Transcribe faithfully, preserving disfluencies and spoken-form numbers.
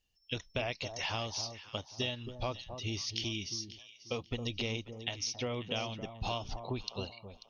looked back at the house, but then pocketed his keys, opened the gate, and strode down the path quickly.